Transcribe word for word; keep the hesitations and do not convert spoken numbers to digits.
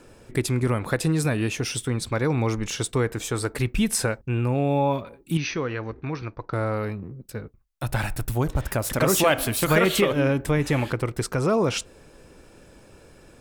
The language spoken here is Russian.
к этим героям. Хотя, не знаю, я еще шестой не смотрел, может быть, шестой это все закрепится, но еще я вот, можно пока... Это... Атар, это твой подкаст, короче, расслабься, все твоя хорошо. Те, твоя тема, которую ты сказала, что